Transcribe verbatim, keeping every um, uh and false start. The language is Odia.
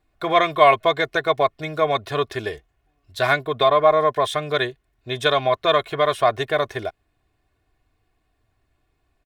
ଅକ୍ବରଙ୍କ ଅଳ୍ପ କେତେକ ପତ୍ନୀଙ୍କ ମଧ୍ୟରୁ ଥିଲେ, ଯାହାଙ୍କୁ ଦରବାରର ପ୍ରସଙ୍ଗରେ ନିଜର ମତ ରଖିବାର ସ୍ୱାଧିକାର ଥିଲା ।